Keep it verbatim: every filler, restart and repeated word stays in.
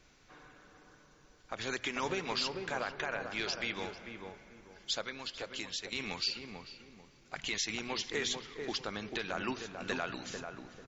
A pesar de que no vemos cara a cara a Dios vivo, sabemos que a quien seguimos, a quien seguimos es justamente la luz de la luz.